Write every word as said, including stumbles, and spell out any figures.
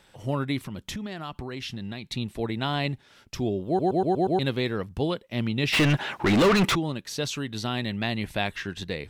Hornady from a two-man operation in nineteen forty-nine to a war- war- war- innovator of bullet, ammunition, reloading tool, and accessory design and manufacture today.